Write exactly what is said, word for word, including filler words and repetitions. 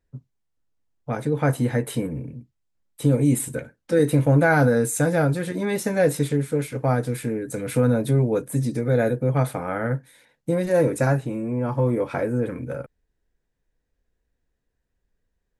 哇，这个话题还挺挺有意思的，对，挺宏大的。想想，就是因为现在其实说实话，就是怎么说呢，就是我自己对未来的规划反而，因为现在有家庭，然后有孩子什么的。